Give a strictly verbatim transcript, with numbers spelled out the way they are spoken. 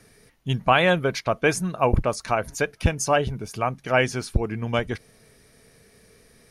In Bayern wird stattdessen auch das Kfz-Kennzeichen des Landkreises vor die Nummer gestellt.